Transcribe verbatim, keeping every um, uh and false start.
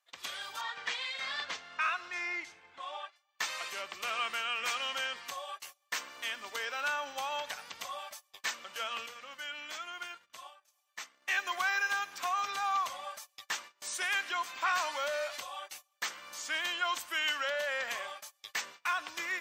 I need more. Just a little bit, a little bit more. In the way that I walk. Just a little bit, a little bit more. In the way that I talk, Lord. Send your power. Send your spirit. I need